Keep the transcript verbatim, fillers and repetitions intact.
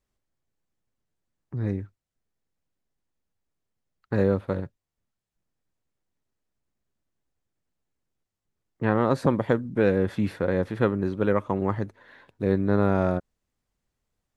ايوه، ايوه فاهم. يعني انا اصلا بحب فيفا، يعني فيفا بالنسبه لي رقم واحد، لان انا